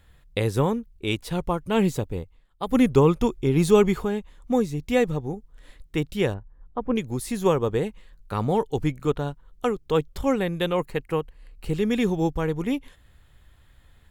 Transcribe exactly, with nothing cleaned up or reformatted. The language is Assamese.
এজন এইচ আৰ পাৰ্টনাৰ হিচাপে আপুনি দলটো এৰি যোৱাৰ বিষয়ে মই যেতিয়াই ভাবোঁ তেতিয়া আপুনি গুচি যোৱাৰ বাবে কামৰ অভিজ্ঞতা আৰু তথ্যৰ লেনদেনৰ ক্ষেত্ৰত খেলিমেলি হ'বও পাৰে বুলি